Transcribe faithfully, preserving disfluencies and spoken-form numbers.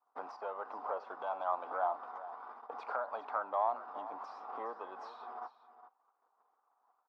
instead of a compressor down there on the ground. It's currently turned on. You can hear that it's